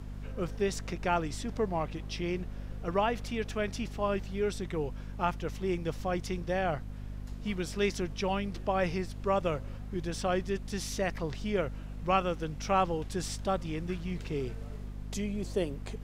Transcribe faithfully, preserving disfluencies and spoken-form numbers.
of this Kigali supermarket chain arrived here twenty-five years ago after fleeing the fighting there. He was later joined by his brother, who decided to settle here rather than travel to study in the U K. Do you think